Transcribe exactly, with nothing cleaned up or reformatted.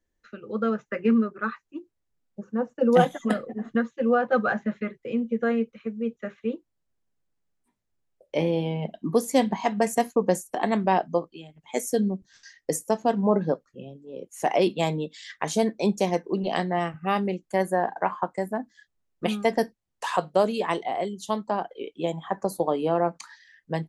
في الأوضة واستجم براحتي، وفي نفس الوقت وفي نفس الوقت ابقى سافرت. انتي طيب تحبي تسافري؟ آه، بصي انا بحب اسافر، بس انا ب... ب... يعني بحس انه السفر مرهق، يعني في أي يعني عشان انت هتقولي انا هعمل كذا راحة كذا، مم. محتاجة تحضري على الاقل شنطة يعني حتى صغيرة. ما